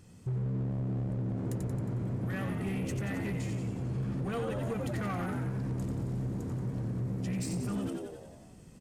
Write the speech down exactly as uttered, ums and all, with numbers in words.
Rally gauge package, well-equipped car. Jason Phillips.